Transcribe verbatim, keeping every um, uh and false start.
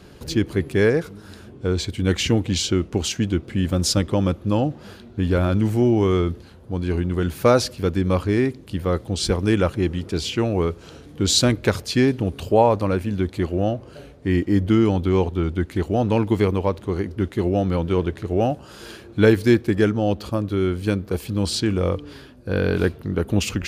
Le quartier est précaire, c'est une action qui se poursuit depuis vingt-cinq ans maintenant, mais il y a un nouveau, euh, comment dire, une nouvelle phase qui va démarrer, qui va concerner la réhabilitation euh, de cinq quartiers, dont trois dans la ville de Kairouan et, et deux en dehors de, de Kairouan, dans le gouvernorat de, de Kairouan, mais en dehors de Kairouan. L'A F D est également en train de, vient de financer la, euh, la, la construction